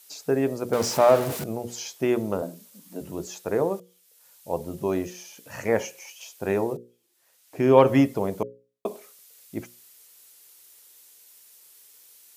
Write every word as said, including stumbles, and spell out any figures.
estaríamos a pensar num sistema de duas estrelas, ou de dois restos de estrelas, que orbitam em torno do outro. E